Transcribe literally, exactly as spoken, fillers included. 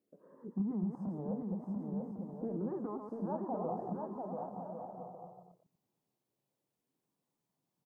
你们那时候实在太软了。